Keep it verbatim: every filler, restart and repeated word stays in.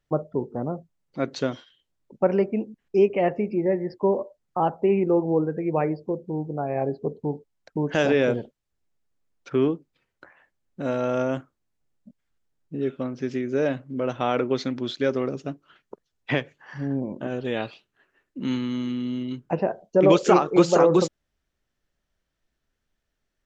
मत थूक, है ना। अच्छा। पर लेकिन एक ऐसी चीज है जिसको आते ही लोग बोल देते कि भाई इसको थूक ना यार, इसको थूक, थूक अरे कैसे यार, कर। थू। आ, ये कौन सी चीज है? बड़ा हार्ड क्वेश्चन पूछ लिया थोड़ा सा। हम्म। अरे यार। हम्म, अच्छा चलो, गुस्सा एक एक बार गुस्सा और। गुस्सा।